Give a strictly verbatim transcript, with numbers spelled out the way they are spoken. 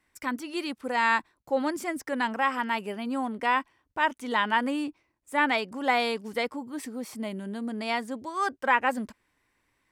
राजखान्थिगिरिफोरा common sense गोनां राहा नागिरनायनि अनगा पार्टि लानानै जानाय गुलाय गुजायखौ गोसो होसिन्नाय नुनो मोननाया जोबोद रागा जोंथाव!